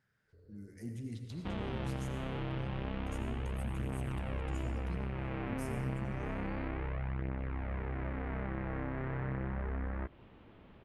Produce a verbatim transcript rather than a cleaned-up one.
Le A D H D, tu vois, c'est ça. C'est faut que faut que tout soit rapide. Donc c'est vrai que